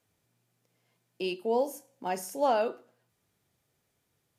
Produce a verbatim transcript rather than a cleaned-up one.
equals my slope